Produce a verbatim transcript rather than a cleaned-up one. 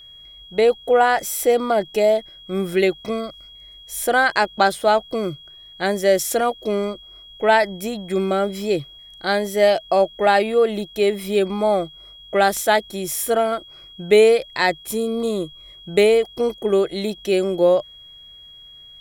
Bekula semakɛ nvlɛkun sran akpasuakun anzɛ srankun kula di djuma vie anzɛ ɔkula yo like vie mɔ kula saki sran be atini be kunklo like ngɔ.